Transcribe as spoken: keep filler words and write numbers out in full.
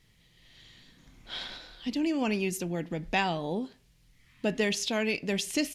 I don't even want to use the word rebel, but they're starting, their system